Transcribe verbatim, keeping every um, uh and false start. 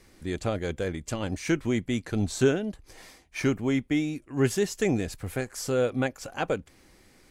The Otago Daily Times. Should we be concerned? Should we be resisting this? Professor Max Abbott